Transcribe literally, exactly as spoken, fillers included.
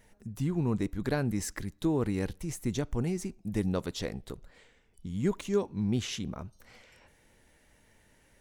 di uno dei più grandi scrittori e artisti giapponesi del Novecento, Yukio Mishima.